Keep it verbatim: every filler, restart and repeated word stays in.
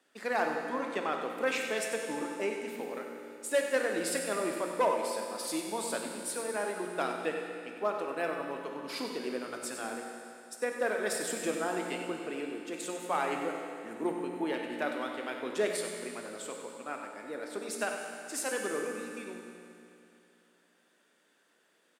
di creare un tour chiamato Fresh Fest Tour ottantaquattro. Stettero lì segnalò i fanboys, ma Simmons all'inizio era riluttante, in quanto non erano molto conosciuti a livello nazionale. Stetter lesse sui giornali che in quel periodo i Jackson cinque, il gruppo in cui ha militato anche Michael Jackson prima della sua fortunata carriera solista, si sarebbero riuniti in un